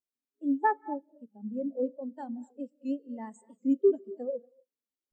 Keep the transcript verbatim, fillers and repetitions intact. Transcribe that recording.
El dato que también hoy contamos es que las escrituras que